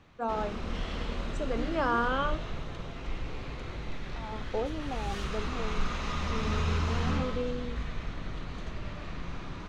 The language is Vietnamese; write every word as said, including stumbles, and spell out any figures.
Rồi, sao đỉnh nhờ? Ờ, ủa nhưng mà bình thường thì ai hay đi